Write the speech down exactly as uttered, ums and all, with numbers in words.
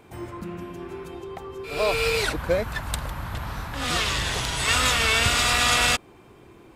Oh, okay.